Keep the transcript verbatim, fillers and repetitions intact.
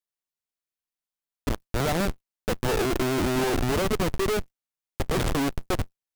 ورغم كده